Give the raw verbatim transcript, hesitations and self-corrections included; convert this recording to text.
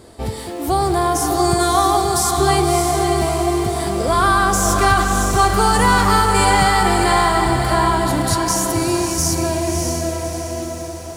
Volna z vlnou splynie, láska, pokora a viera nám ukážu čistý svet.